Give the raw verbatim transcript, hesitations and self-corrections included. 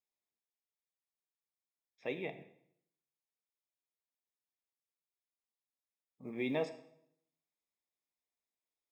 सही है। वीनस